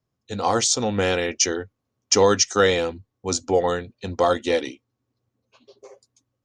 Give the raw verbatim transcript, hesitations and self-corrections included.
An Arsenal manager, George Graham, was born in Bargeddie.